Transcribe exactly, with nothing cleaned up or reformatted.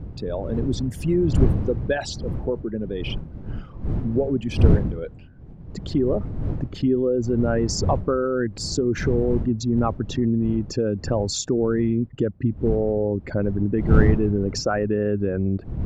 cocktail and it was infused with the best of corporate innovation, what would you stir into it? Tequila. Tequila is a nice upper. It's social. It gives you an opportunity to tell a story, get people kind of invigorated and excited, and